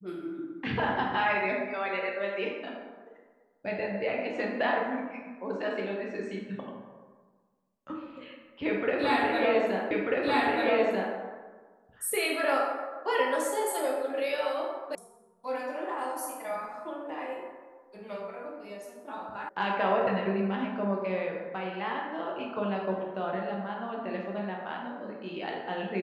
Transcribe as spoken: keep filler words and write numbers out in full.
Ay, Dios mío, Valeria, todo el día. Me tendría que sentar porque, o sea, sí lo necesito. ¿Qué pregunta Claro, es pero, esa? ¿Qué pregunta claro, es pero, esa? sí, pero, bueno, no sé, se me ocurrió. Por otro lado, si trabajas online, no creo que pudieses trabajar. Acabo de tener una imagen como que bailando y con la computadora en la mano o el teléfono en la mano y al, al ritmo